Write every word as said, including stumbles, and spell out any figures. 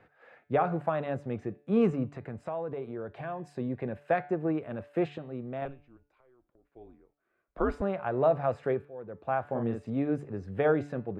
Yahoo Finance makes it easy to consolidate your accounts so you can effectively and efficiently manage your entire portfolio. Personally, I love how straightforward their platform is to use. It is very simple to